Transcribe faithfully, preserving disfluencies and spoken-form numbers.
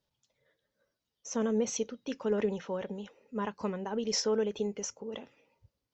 Sono ammessi tutti i colori uniformi, ma raccomandabili solo le tinte scure.